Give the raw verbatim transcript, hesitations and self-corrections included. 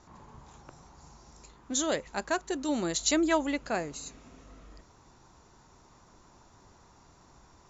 джой а как ты думаешь чем я увлекаюсь